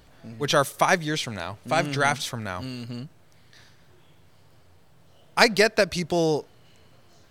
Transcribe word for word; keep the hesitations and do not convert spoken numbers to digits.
mm-hmm. which are five years from now, five mm-hmm. drafts from now. Mm-hmm. I get that people